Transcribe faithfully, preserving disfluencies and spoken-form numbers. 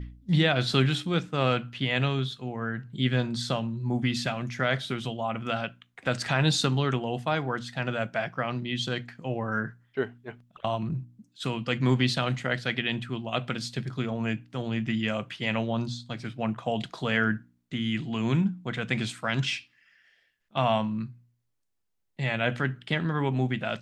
Yeah, so just with uh, pianos or even some movie soundtracks, there's a lot of that that's kind of similar to lo-fi, where it's kind of that background music or Sure. Yeah. um, so like movie soundtracks I get into a lot, but it's typically only only the uh, piano ones. Like there's one called Claire de Lune, which I think is French. Um, and I for- can't remember what movie that's